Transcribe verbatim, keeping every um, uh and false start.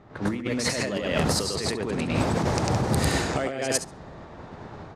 remix head layup, so stick with me. Alright guys.